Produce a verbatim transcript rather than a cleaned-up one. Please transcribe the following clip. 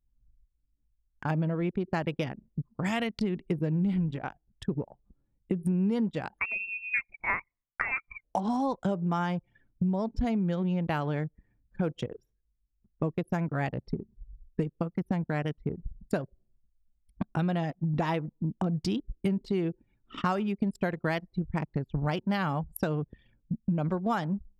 I'm going to repeat that again. Gratitude is a ninja tool. It's ninja. All of my multi-million dollar coaches focus on gratitude. They focus on gratitude. So I'm going to dive deep into how you can start a gratitude practice right now. So number one,